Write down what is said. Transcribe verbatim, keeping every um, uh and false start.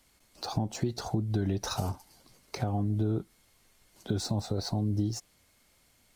trente-huit route de l'Étrat, quarante-deux, deux cent soixante-dix